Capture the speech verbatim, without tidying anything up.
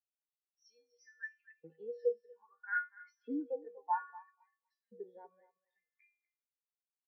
Цінність хліб іншим пільговикам постійно потребуватиме державної підтримки.